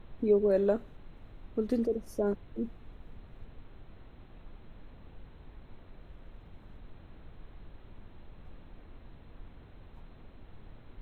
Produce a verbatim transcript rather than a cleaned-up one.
io quella. Molto interessante.